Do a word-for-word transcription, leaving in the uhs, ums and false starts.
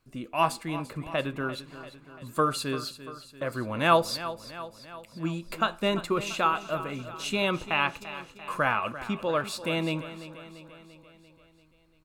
the Austrian competitors versus everyone else. We cut then to a shot of a jam-packed crowd. People are standing